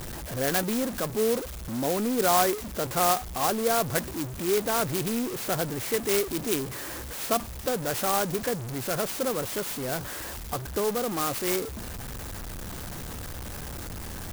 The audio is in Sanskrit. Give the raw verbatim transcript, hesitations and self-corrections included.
रणबीर् कपूर्, मौनी राय् तथा आलिया भट् इत्येताभिः सह दृश्यते इति सप्तदशाधिकद्विसहस्रवर्षस्य अक्टोबर् मासे